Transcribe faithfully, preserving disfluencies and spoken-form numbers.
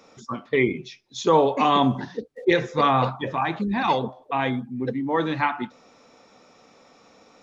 front page. So um, if uh, if I can help, I would be more than happy to.